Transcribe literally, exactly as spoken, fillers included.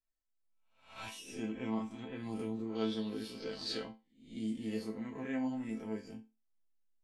El, el, el monte con tu cabeza me lo disfruté demasiado. Y, y eso que me corría más o menos, ¿viste?